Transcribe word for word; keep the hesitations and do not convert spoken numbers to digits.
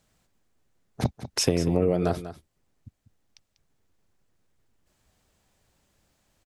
Sí, muy buena.